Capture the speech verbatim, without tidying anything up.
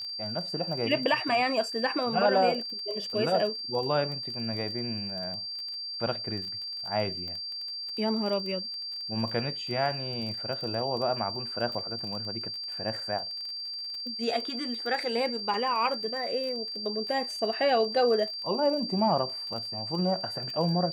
يعني نفس اللي احنا جايبينه. كريب لحمه يعني، اصل اللحمه من لا بره هي اللي لا بتبقى مش كويسه لا قوي. والله يا بنتي كنا جايبين آه، فراخ كريسبي عادي يعني. يا نهار ابيض. وما كانتش يعني فراخ اللي هو بقى معجون فراخ والحاجات المقرفة دي، كانت فراخ فعلا. دي اكيد الفراخ اللي هي بيبقى عليها عرض بقى ايه، وبتبقى منتهيه الصلاحيه والجو ده. والله يا بنتي ما اعرف، بس يعني المفروض ان هي اصل مش اول مرة